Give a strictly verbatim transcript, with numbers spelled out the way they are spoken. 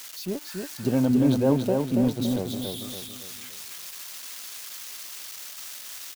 generen més deute i més despeses.